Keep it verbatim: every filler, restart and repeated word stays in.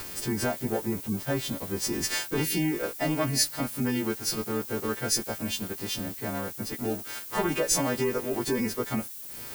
to exactly what the implementation of this is. But if you, uh, anyone who's kind of familiar with the sort of the, the, the recursive definition of addition in piano arithmetic will probably get some idea that what we're doing is we're kind of